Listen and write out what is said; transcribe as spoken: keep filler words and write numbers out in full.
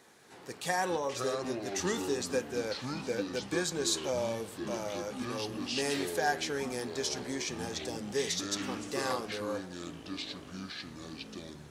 The catalogs, the, the, the truth is that the, the, the business of uh, you know, manufacturing and distribution has done this. It's come down. There are